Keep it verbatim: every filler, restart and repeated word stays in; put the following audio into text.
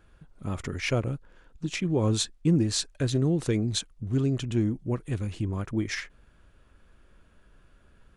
after a shudder, that she was, in this as in all things, willing to do whatever he might wish.